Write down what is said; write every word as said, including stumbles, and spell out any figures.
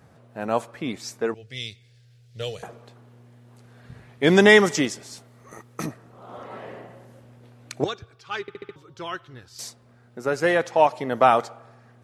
and of peace there will be no end. In the name of Jesus. What type of darkness is Isaiah talking about